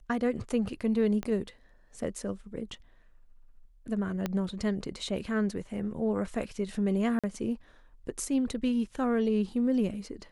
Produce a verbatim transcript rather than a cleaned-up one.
"I don't think it can do any good," said Silverbridge. The man had not attempted to shake hands with him or affected familiarity, but seemed to be thoroughly humiliated.